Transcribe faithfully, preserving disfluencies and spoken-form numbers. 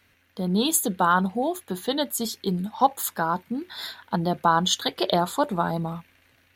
Der nächste Bahnhof befindet sich in Hopfgarten an der Bahnstrecke Erfurt–Weimar.